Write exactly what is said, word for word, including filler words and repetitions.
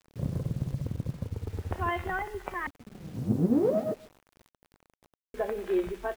Zwei Kleinigkeiten. Dahin gehen, die